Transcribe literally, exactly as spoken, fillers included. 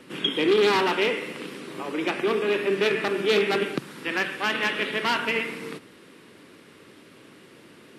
Y tenía a la vez la obligación de defender también la de la España que se bate